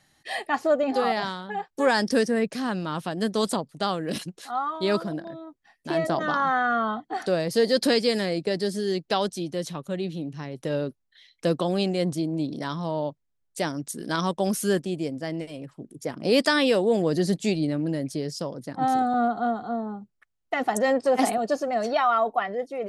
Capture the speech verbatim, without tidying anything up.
他设定好了。对啊，不然推推看嘛，反正都找不到人，哦、也有可能难找吧。对，所以就推荐了一个就是高级的巧克力品牌的的供应链经理，然后这样子，然后公司的地点在内湖，这样。诶，当然也有问我就是距离能不能接受这样子。嗯嗯嗯嗯。但反正这个朋友就是没有要啊，我管这距离